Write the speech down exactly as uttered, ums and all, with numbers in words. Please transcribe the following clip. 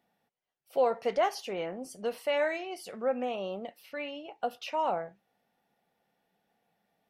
For pedestrians, the ferries remain free of charge.